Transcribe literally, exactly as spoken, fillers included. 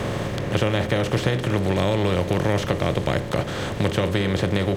Ja se on ehkä joskus seitsemänkymmentäluvulla ollut joku roskakaatopaikka, mutta se on viimeiset niinku